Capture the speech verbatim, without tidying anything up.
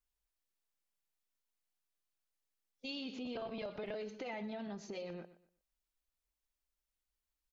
Sí, sí, obvio, pero este año no sé.